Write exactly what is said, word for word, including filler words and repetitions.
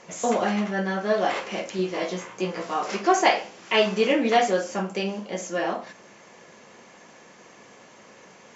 Oh, I have another like pet peeve that I just think about because like I didn't realise it was something as well